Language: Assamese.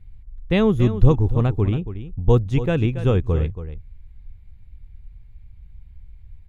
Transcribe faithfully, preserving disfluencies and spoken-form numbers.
তেওঁ যুদ্ধ ঘোষণা কৰি বজ্জিকা লীগ জয় কৰে।